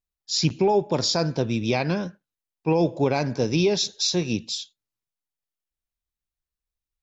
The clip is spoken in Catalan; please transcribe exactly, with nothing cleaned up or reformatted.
Si plou per Santa Bibiana, plou quaranta dies seguits.